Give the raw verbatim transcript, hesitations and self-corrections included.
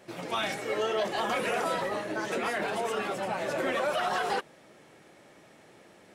Fine. Just a little.